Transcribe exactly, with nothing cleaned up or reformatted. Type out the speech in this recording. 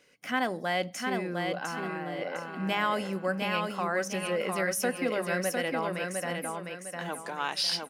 kind of led to, kind of led to uh, now you working now in cars? Does it, is there a circular moment that it all makes sense? Oh gosh. Oh